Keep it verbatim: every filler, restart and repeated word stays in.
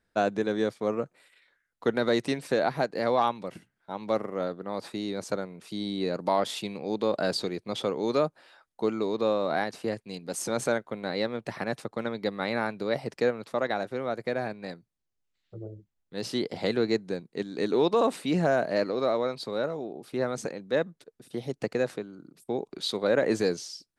عدينا بيها في مرة. كنا بايتين في أحد، هو عنبر عنبر آه، بنقعد فيه مثلا في أربعة وعشرين أوضة، آه سوري اتناشر أوضة. كل أوضة قاعد فيها اتنين بس. مثلا كنا أيام امتحانات فكنا متجمعين عند واحد كده بنتفرج على فيلم وبعد كده هننام. تمام. ماشي، حلو جدا. ال- الأوضة فيها، الأوضة أولا صغيرة وفيها مثلا الباب في حتة كده في ال- فوق صغيرة إزاز.